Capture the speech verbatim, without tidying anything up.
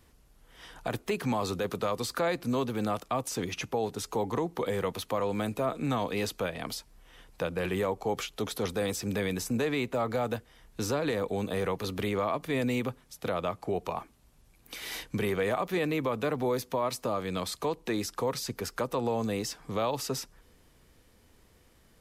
Ar tik mazu deputātu skaitu nodibināt atsevišķu politisko grupu Eiropas parlamentā nav iespējams. Tādēļ jau kopš tuksstoš deviņsimt deviņdesmit devītā gada Zaļie un Eiropas brīvā apvienība strādā kopā. Brīvajā apvienībā darbojas pārstāvji no Skotijas, Korsikas, Katalonijas, Velsas,